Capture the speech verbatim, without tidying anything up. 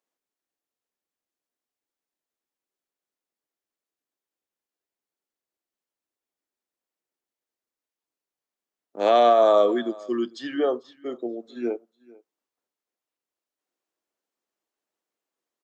Ah oui, donc faut le diluer un petit peu comme on dit, heu